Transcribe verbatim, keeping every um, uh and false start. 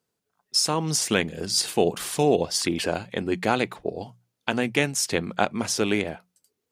Some slingers fought for Caesar in the Gallic War and against him at Massalia.